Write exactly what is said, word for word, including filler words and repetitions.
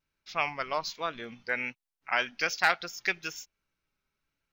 from my lost volume, then I'll just have to skip this